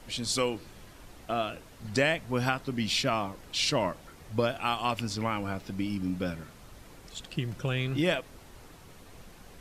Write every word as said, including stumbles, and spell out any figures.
So uh, Dak will have to be sharp, sharp, but our offensive line will have to be even better. Just to keep them clean? Yep.